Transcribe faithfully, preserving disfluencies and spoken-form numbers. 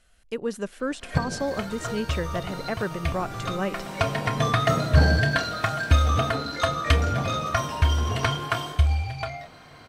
It was the first fossil of this nature that had ever been brought to light.